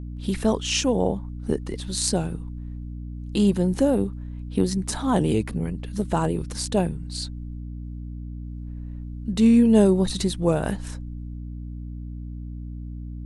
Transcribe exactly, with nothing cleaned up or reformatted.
He felt sure that it was so, even though he was entirely ignorant of the value of the stones. "Do you know what it is worth?"